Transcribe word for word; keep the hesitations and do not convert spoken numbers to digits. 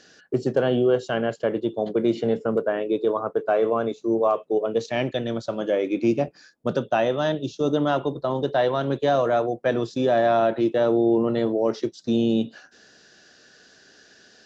इसी तरह US China strategic competition इसमें बताएंगे कि वहाँ पे ताइवान इशू आपको अंडरस्टैंड करने में समझ आएगी, ठीक है। मतलब ताइवान इशू अगर मैं आपको बताऊं कि ताइवान में क्या हो रहा है, वो पेलोसी आया, ठीक है, वो उन्होंने वॉरशिप्स की,